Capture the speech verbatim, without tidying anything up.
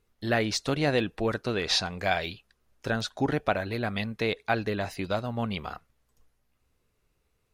La historia del puerto de Shanghái transcurre paralelamente al de la ciudad homónima.